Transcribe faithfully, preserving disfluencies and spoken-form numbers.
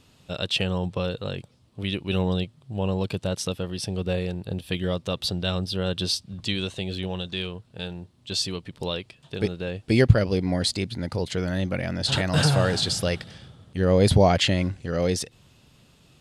a channel, but like we we don't really want to look at that stuff every single day and, and figure out the ups and downs. Or just do the things you want to do and just see what people like at the end but, of the day. But you're probably more steeped in the culture than anybody on this channel, as far as just like you're always watching, you're always